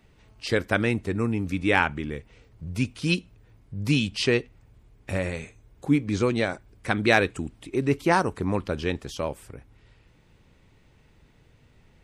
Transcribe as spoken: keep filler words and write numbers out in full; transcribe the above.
certamente non invidiabile di chi dice eh, qui bisogna cambiare tutti, ed è chiaro che molta gente soffre.